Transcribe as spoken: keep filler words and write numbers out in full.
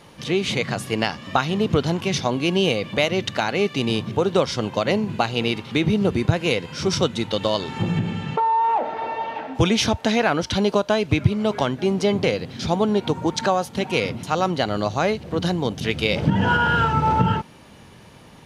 স্ত্রী শেখ হাসিনা। বাহিনী প্রধানকে সঙ্গে নিয়ে প্যারেড কারে তিনি পরিদর্শন করেন বাহিনীর বিভিন্ন বিভাগের সুসজ্জিত দল। পুলিশ সপ্তাহের আনুষ্ঠানিকতায় বিভিন্ন কন্টিনজেন্টের সমন্বিত কুচকাওয়াজ থেকে সালাম জানানো হয় প্রধানমন্ত্রীকে।